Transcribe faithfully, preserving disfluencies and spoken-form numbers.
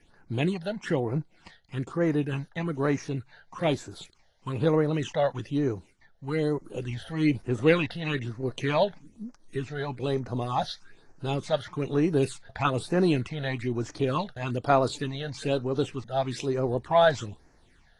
many of them children, and created an immigration crisis. Well, Hillary, let me start with you. Where these three Israeli teenagers were killed, Israel blamed Hamas. Now, subsequently, this Palestinian teenager was killed, and the Palestinians said, well, this was obviously a reprisal.